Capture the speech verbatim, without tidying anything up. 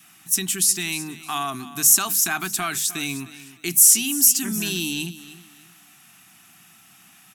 It's interesting, um, the self-sabotage thing, it seems to me